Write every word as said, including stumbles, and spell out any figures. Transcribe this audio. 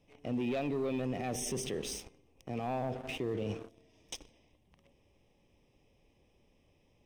and the younger women as sisters, in all purity.